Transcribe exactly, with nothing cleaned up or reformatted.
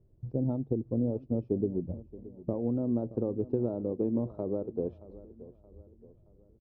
من هم تلفنی آشنا شده بودم و اونم از رابطه و علاقه ما خبر داشت.